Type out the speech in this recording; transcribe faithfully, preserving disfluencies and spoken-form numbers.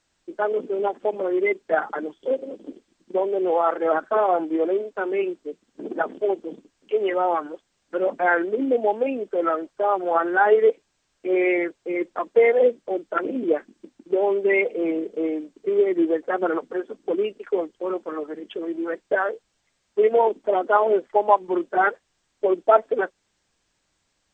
quitándose de una forma directa a nosotros, donde nos arrebataban violentamente las fotos que llevábamos, pero al mismo momento lanzábamos al aire eh, eh, papeles o tablillas donde eh, eh, pide libertad para los presos políticos, el Foro por los Derechos y Libertades. Fuimos tratados de forma brutal por parte de la